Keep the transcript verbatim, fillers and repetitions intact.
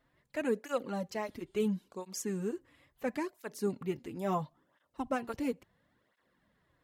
Các đối tượng là chai thủy tinh, gốm sứ và các vật dụng điện tử nhỏ. Hoặc bạn có thể